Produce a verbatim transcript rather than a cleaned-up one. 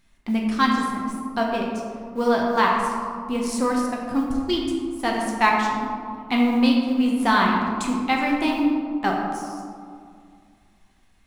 and the consciousness of it will at last be a source of complete satisfaction and will make you resigned to everything else.